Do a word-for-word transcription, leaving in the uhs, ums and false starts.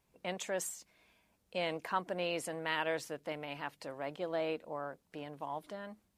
interest in companies and matters that they may have to regulate or be involved in?